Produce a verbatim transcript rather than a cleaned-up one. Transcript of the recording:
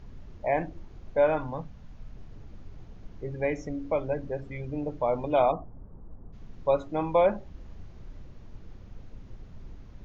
And term is very simple, like just using the formula. First number